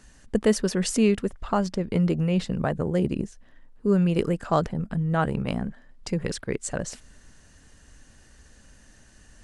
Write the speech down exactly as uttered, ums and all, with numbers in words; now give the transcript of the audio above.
But this was received with positive indignation by the ladies, who immediately called him a naughty man, to his great satisfaction.